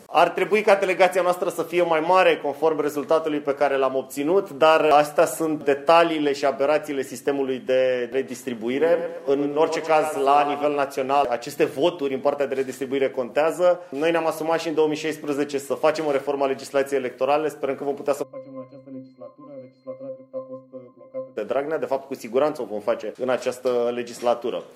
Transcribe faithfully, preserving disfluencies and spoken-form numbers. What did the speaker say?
Ar trebui ca delegația noastră să fie mai mare conform rezultatului pe care l-am obținut, dar astea sunt detaliile și aberațiile sistemului de redistribuire. În orice caz, la nivel național, aceste voturi în partea de redistribuire contează. Noi ne-am asumat și în două mii șaisprezece să facem o reformă a legislației electorale. Sperăm că vom putea să o facem în această legislatură. Legislatura trecută a fost blocată de Dragnea. De fapt, cu siguranță o vom face în această legislatură.